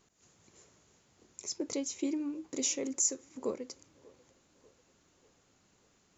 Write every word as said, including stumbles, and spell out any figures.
смотреть фильм пришельцы в городе